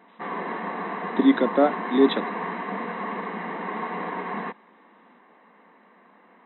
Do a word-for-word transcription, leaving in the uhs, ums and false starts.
Три кота лечат.